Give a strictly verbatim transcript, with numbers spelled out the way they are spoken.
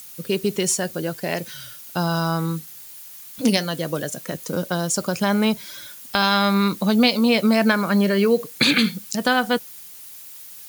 építészek, vagy akár um, igen, nagyjából ez a kettő uh, szokott lenni. Um, hogy mi, mi, miért nem annyira jók? Hát alapvetően